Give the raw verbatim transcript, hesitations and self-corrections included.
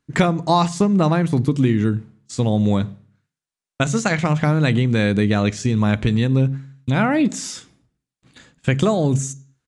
comme awesome de même sur tous les jeux, selon moi. Ça, ça change quand même la game de, de Galaxy, in my opinion. Là. Alright. Fait que là, on